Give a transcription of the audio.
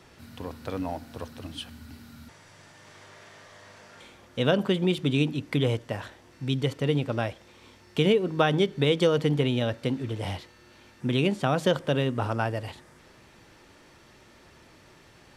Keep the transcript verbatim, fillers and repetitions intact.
Туруттарын оңот туруттарын сөп. Иван Кузьмич билеген иккүлі әттәқ. Биддестері Николай. Кені урбанет бәй жалатын теренияғаттен үлілер. Билеген саңа сықтары бағаладарар.